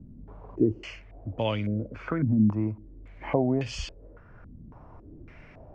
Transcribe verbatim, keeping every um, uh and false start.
Dull, boen, llwyn hindi, Powys,